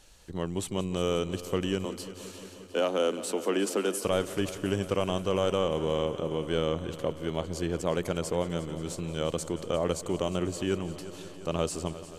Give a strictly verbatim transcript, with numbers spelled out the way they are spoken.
Ich meine, muss man äh, nicht verlieren und ja, ähm, so verlierst halt jetzt drei Pflichtspiele hintereinander leider, aber, aber wir, ich glaube, wir machen sich jetzt alle keine Sorgen. Wir müssen ja das gut, alles gut analysieren und dann heißt es am